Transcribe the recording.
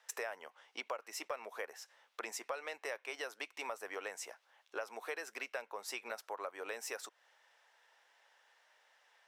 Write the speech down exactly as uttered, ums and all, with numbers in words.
este año y participan mujeres, principalmente aquellas víctimas de violencia. Las mujeres gritan consignas por la violencia.